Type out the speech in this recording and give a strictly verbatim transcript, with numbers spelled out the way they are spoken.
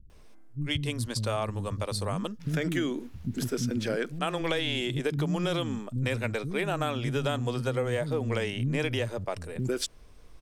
Greetings, Mister Arumugam Parasuraman. Thank you, Mister Sanjay. நான் உங்களை இதற்கு முன்னரும் நேர்கண்டிருக்கிறேன், ஆனால் இதுதான் முதல் தடவையாக உங்களை நேரடியாக பார்க்கிறேன். That's